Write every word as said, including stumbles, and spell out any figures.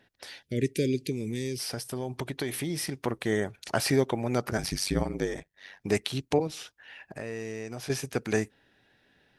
Ahorita el último mes ha estado un poquito difícil porque ha sido como una transición de, de equipos. Eh, no sé si te platiqué